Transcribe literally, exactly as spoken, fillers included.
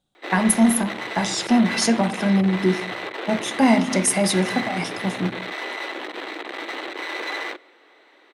Ганцхан даллахын ашиг орлогын нэмэгдүүлэх, худалдаа арилжааг сайжруулахад айлтгуулна.